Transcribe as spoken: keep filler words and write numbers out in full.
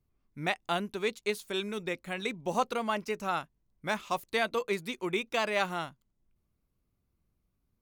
ਮੈਂ ਅੰਤ ਵਿੱਚ ਇਸ ਫ਼ਿਲਮ ਨੂੰ ਦੇਖਣ ਲਈ ਬਹੁਤ ਰੋਮਾਂਚਿਤ ਹਾਂ! ਮੈਂ ਹਫ਼ਤਿਆਂ ਤੋਂ ਇਸ ਦੀ ਉਡੀਕ ਕਰ ਰਿਹਾ ਹਾਂ।